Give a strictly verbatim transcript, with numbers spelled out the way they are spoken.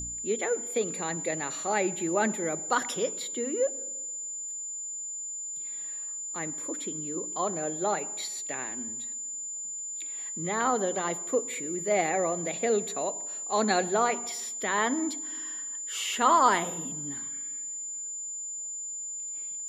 You don't think I'm going to hide you under a bucket, do you? I'm putting you on a light stand. Now that I've put you there on the hilltop on a light stand, shine.